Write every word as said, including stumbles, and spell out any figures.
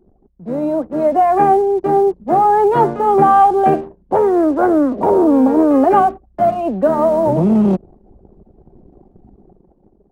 Do you hear their engines roaring out so loudly? Boom, boom, boom, boom, and off they go.